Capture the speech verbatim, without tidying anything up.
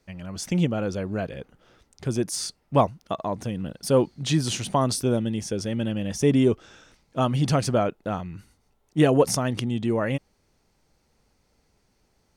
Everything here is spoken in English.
and I was thinking about it as I read it, because it's, well, I'll tell you in a minute. So Jesus responds to them, and he says, amen, amen, I say to you. Um, he talks about, um, yeah, what sign can you do? Our